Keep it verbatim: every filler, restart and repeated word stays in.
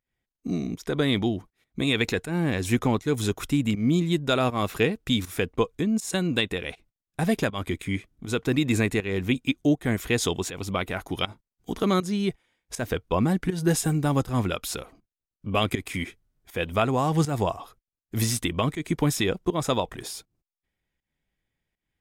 Hum, c'était bien beau. Mais avec le temps, ce vieux compte-là vous a coûté des milliers de dollars en frais, puis vous ne faites pas une scène d'intérêt. Avec la Banque Q, vous obtenez des intérêts élevés et aucun frais sur vos services bancaires courants. Autrement dit, ça fait pas mal plus de scènes dans votre enveloppe, ça. Banque Q, faites valoir vos avoirs. Visitez banque q point c a pour en savoir plus.